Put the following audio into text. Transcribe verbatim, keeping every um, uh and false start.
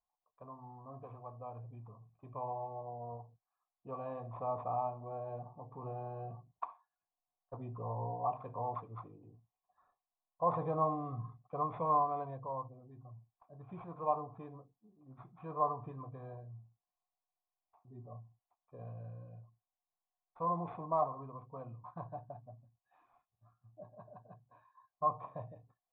che non, non mi piace guardare, capito? Tipo violenza, sangue, oppure, capito, altre cose così. Cose che non, che non sono nelle mie cose, capito? È difficile trovare un film, difficile trovare un film che, capito? Che sono musulmano, capito per quello. Ok.